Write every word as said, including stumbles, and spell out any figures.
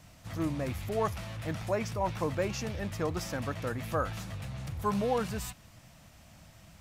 through May fourth and placed on probation until December thirty-first. For more, is this